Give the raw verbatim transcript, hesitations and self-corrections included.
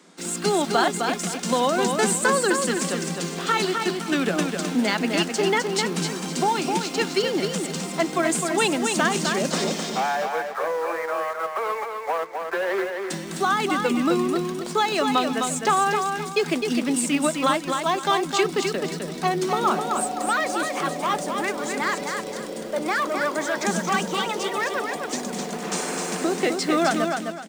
School bus explores the solar system. Pilot to Pluto. Navigate to Neptune. Voyage to Venus. And for a swing and side trip, I was going on the moon one day. Fly to the moon, play among the stars. You can even see what life is like on Jupiter and Mars. Mars used to have lots of rivers and avenues, but now the rivers are just dry canyons and rivers. Book a tour on the